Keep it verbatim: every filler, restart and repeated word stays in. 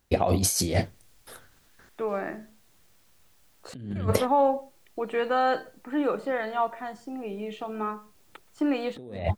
聊一些。对，有的嗯，时候我觉得不是有些人要看心理医生吗？心理医生对，